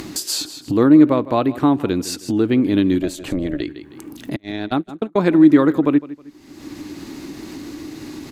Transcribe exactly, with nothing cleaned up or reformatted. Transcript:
Learning about body confidence living in a nudist community. And I'm just going to go ahead and read the article, but it